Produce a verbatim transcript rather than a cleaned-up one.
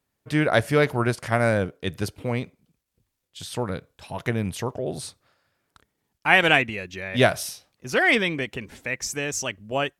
dude, I feel like we're just kind of at this point, just sort of talking in circles. I have an idea, Jay. Yes. Is there anything that can fix this? Like, what